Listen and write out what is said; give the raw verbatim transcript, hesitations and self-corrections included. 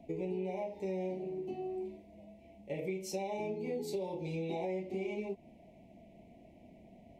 doing nothing. Every time you told me my opinion.